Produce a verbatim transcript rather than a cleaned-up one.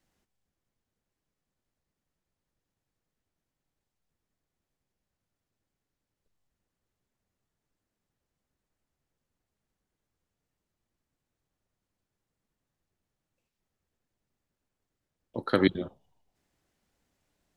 Ho capito.